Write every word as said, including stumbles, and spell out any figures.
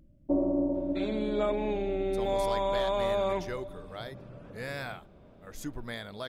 It's almost like Batman and the Joker, right? Yeah. Or Superman and Lex